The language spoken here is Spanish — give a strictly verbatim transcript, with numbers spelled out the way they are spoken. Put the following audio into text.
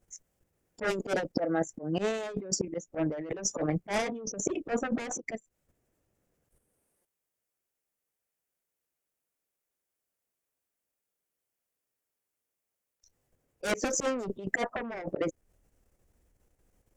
puedo interactuar más con ellos y responderle los comentarios, así, cosas básicas. Eso significa como